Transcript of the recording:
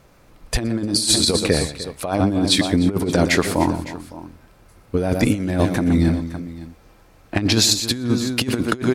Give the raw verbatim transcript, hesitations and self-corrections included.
Ten minutes is okay. Five minutes you can live without your phone, without the email coming in. And just do give a good